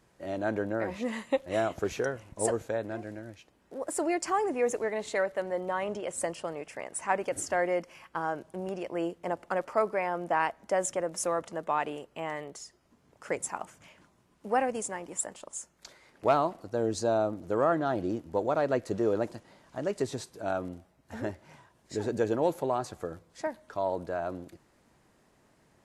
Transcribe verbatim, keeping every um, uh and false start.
And undernourished. Yeah, for sure. Overfed so, and undernourished. So we were telling the viewers that we were going to share with them the ninety essential nutrients, how to get started um, immediately in a, on a program that does get absorbed in the body and creates health. What are these ninety essentials? Well, there's um, there are ninety, but what I'd like to do, I'd like to, I'd like to just, um, mm-hmm. there's, sure. a, there's an old philosopher sure. called um,